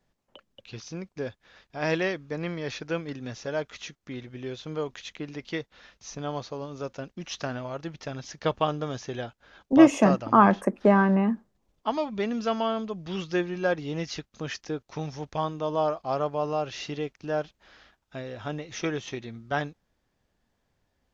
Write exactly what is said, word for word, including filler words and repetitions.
Kesinlikle. Ya hele benim yaşadığım il mesela küçük bir il biliyorsun ve o küçük ildeki sinema salonu zaten üç tane vardı. Bir tanesi kapandı mesela. Battı Düşün adamlar. artık yani. Ama bu benim zamanımda buz devriler yeni çıkmıştı. Kung Fu pandalar, arabalar, şirekler. Ee, hani şöyle söyleyeyim. Ben